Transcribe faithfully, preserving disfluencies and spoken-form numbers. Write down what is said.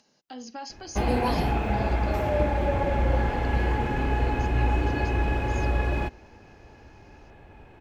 Es va especialitzar a la cartografia i va crear diferents tipus d'estils.